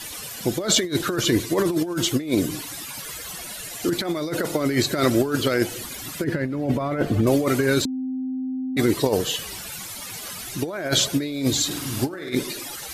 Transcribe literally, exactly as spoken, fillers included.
Well, blessing and cursing, what do the words mean? Every time I look up on these kind of words, I think I know about it, know what it is, even close. Blessed means great